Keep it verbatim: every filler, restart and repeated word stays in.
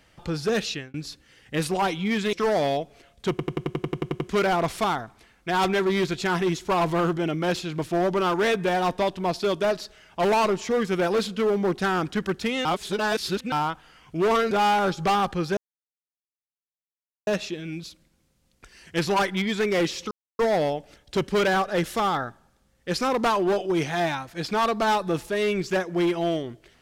possessions is like using straw to put out a fire. Now, I've never used a Chinese proverb in a message before, but I read that, I thought to myself, that's a lot of truth of that. Listen to it one more time. To pretend one desires by possessions is like using a straw to put out a fire. It's not about what we have. It's not about the things that we own.